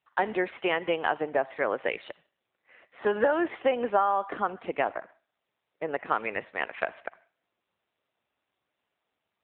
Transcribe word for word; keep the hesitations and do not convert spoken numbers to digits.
understanding of industrialization. So those things all come together in the Communist Manifesto.